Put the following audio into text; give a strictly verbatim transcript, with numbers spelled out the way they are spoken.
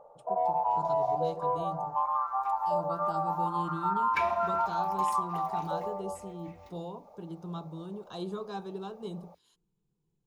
Tipo, botava boneca dentro. Aí eu botava a banheirinha, botava assim uma camada desse pó pra ele tomar banho, aí jogava ele lá dentro.